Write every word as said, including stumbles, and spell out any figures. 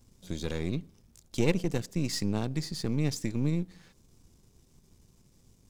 στο Ισραήλ και έρχεται αυτή η συνάντηση σε μια στιγμή